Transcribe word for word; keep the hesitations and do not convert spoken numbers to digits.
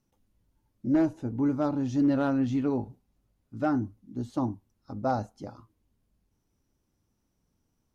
neuf boulevard Général Giraud, vingt, deux cents à Bastia